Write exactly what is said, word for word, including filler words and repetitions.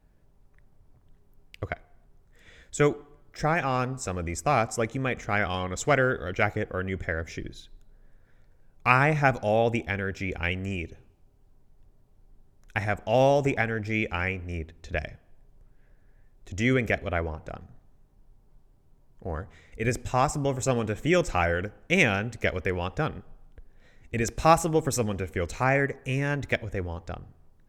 Okay. So try on some of these thoughts like you might try on a sweater or a jacket or a new pair of shoes. I have all the energy I need. I have all the energy I need today to do and get what I want done. Or, it is possible for someone to feel tired and get what they want done. It is possible for someone to feel tired and get what they want done.